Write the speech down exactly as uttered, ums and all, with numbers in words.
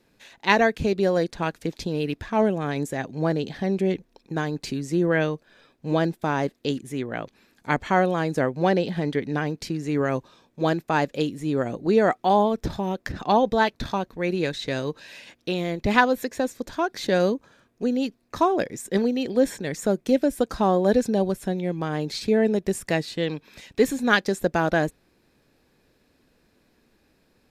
Add our K B L A Talk fifteen eighty power lines at one eight hundred nine two zero one five eight zero. Our power lines are one eight hundred nine two zero one five eight zero. We are all talk, all black talk radio show. And to have a successful talk show, we need callers and we need listeners. So give us a call. Let us know what's on your mind. Share in the discussion. This is not just about us.